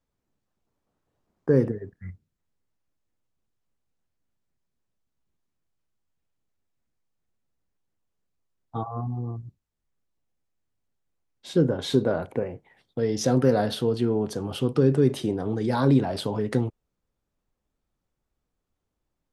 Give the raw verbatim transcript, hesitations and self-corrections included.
对对对，啊，是的，是的，对，所以相对来说，就怎么说，对对体能的压力来说会更